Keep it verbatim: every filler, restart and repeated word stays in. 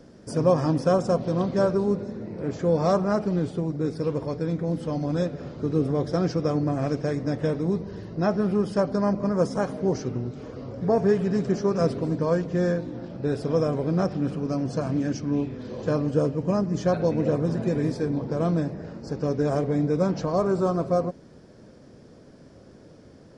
اصطلاح همسر ثبت نام کرده بود، شوهر نتونسته بود به اصطلاح به خاطر اینکه اون سامانه دو دوز واکسنش رو در اون مرحله تایید نکرده بود نتونسته بود ثبت نام کنه و سخت فور شده بود. با پیگیری که شد از کمیته هایی که به اصطلاح در واقع نتونسته بودن اون سهمیه‌شون رو جلب و جذب بکنن، دیشب با مجوزی که رئیس محترم ستاد اربعین دادن چهار هزار نفر